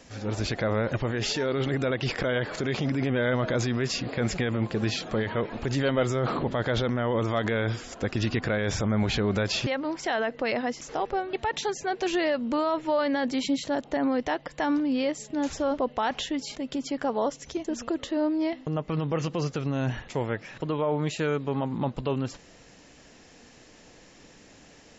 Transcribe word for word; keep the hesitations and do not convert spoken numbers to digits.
Bardzo ciekawe opowieści o różnych dalekich krajach, w których nigdy nie miałem okazji być i chętnie bym kiedyś pojechał. Podziwiam bardzo chłopaka, że miał odwagę w takie dzikie kraje samemu się udać. Ja bym chciała tak pojechać stopem. Nie patrząc na to, że była wojna dziesięć lat temu i tak tam jest na co popatrzeć. Takie ciekawostki zaskoczyły mnie. Na pewno bardzo pozytywny człowiek. Podobało mi się, bo mam, mam podobny